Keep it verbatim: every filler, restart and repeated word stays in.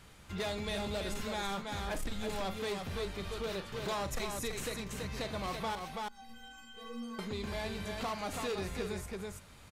Young man who let it smile. I see you on Facebook and Twitter. Gonna take six seconds to check on my vibe. Me man, I need to call my city, cause it's, cause it's